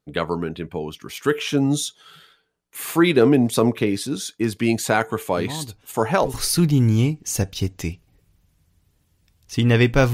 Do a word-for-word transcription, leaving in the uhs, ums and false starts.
government-imposed restrictions. Freedom, in some cases, is being sacrificed for health. Pour souligner sa piété. S'il n'avait pas